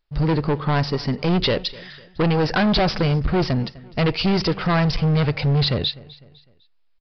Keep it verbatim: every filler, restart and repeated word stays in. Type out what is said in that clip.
political crisis in Egypt when he was unjustly imprisoned and accused of crimes he never committed.